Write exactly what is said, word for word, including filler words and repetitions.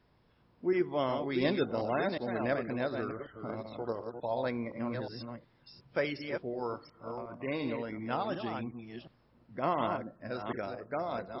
We've uh, we ended the last one with Nebuchadnezzar uh, sort of falling on his face before uh, Daniel, acknowledging God as the God of gods.